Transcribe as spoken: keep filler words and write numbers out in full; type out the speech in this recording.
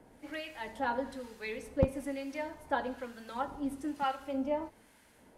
Great. I traveled to various places in India, starting from the northeastern part of India,